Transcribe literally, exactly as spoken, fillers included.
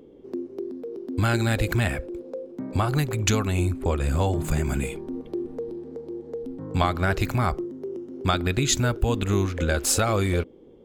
Magnetic Map. Magnetic Journey for the Whole Family. Magnetic Map. Magnetyczna podróż dla całej